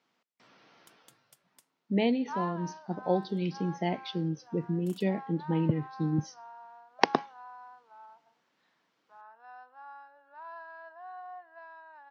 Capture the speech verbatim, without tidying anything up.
Many songs have alternating sections with major and minor keys.